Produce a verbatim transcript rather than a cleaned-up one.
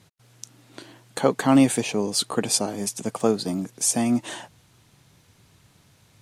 Coke County officials criticized the closing, saying